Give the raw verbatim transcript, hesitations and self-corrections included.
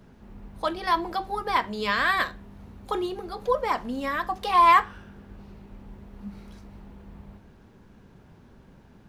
คนที่แล้วมึงก็พูดแบบเนี้ยคนนี้มึงก็พูดแบบเนี้ยก๊อบแก๊บ